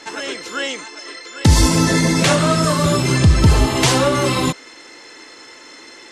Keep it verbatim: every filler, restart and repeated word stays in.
Dream, dream.